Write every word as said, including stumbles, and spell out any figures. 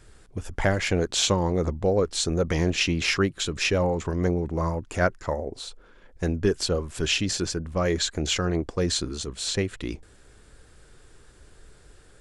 With the passionate song of the bullets and the banshee shrieks of shells were mingled loud catcalls and bits of facetious advice concerning places of safety.